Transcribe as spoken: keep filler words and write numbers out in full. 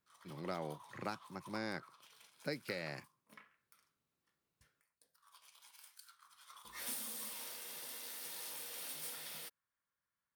ของเรารักมากๆได้แก่